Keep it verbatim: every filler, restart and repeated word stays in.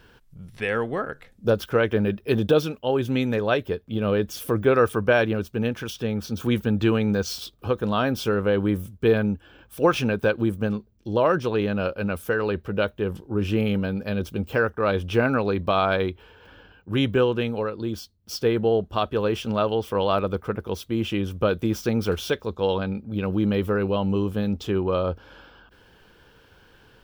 their work. That's correct. And it, and it doesn't always mean they like it. You know, it's for good or for bad. You know, it's been interesting since we've been doing this hook and line survey. We've been fortunate that we've been largely in a in a fairly productive regime, and, and it's been characterized generally by rebuilding or at least stable population levels for a lot of the critical species. But these things are cyclical, and you know we may very well move into uh,